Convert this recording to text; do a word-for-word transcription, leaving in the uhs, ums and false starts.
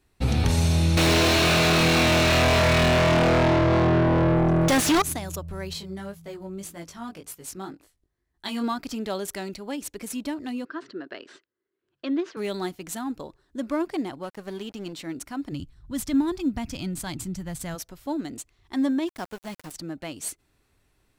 Does your sales operation know if they will miss their targets this month? Are your marketing dollars going to waste because you don't know your customer base? In this real-life example, the broker network of a leading insurance company was demanding better insights into their sales performance and the makeup of their customer base.